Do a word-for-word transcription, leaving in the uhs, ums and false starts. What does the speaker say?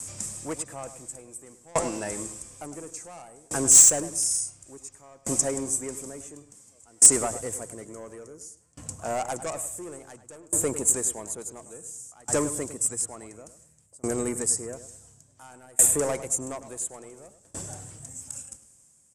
which card contains the important name. I'm going to try and sense which card contains the information and see if I, if I can ignore the others. Uh, I've got a feeling I don't think it's this one, so it's not this. I don't think it's this one either, so I'm going to leave this here. And I feel like it's not this one either.